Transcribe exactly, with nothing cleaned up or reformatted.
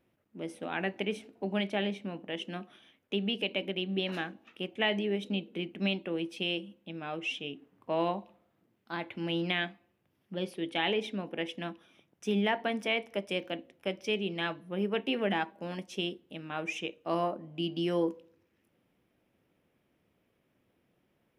બસો આડત્રીસ ઓગણચાલીસમો પ્રશ્ન, ટીબી કેટેગરી બેમાં કેટલા દિવસની ટ્રીટમેન્ટ હોય છે? એમાં આવશે ક આઠ મહિના. બસો ચાલીસમો પ્રશ્ન, જિલ્લા પંચાયત કચેરીના વહીવટી વડા કોણ છે? એમાં આવશે અ ડીડીઓ.